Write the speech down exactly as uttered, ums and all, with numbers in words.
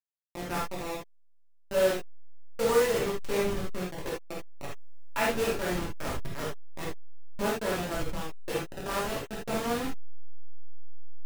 the story that you're sharing with me at this point, I do it very myself. Most of them are responsible about it for someone.